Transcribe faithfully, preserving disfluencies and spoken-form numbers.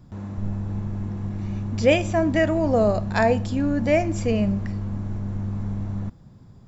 джейсон деруло ай кью dancing